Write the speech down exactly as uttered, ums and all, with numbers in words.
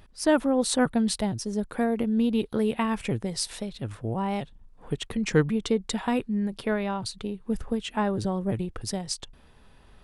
Several circumstances occurred immediately after this fit of Wyatt, which contributed to heighten the curiosity with which I was already possessed.